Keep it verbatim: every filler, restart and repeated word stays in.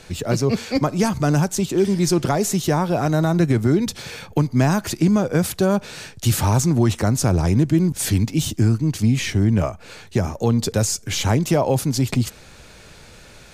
Also man, ja, man hat sich irgendwie so dreißig Jahre aneinander gewöhnt und merkt immer öfter, die Phasen, wo ich ganz alleine bin, finde ich irgendwie schöner. Ja, und das scheint ja offensichtlich